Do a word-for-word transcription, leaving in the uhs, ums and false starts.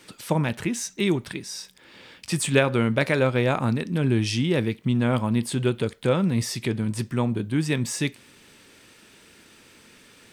formatrice et autrice. Titulaire d'un baccalauréat en ethnologie avec mineur en études autochtones ainsi que d'un diplôme de deuxième cycle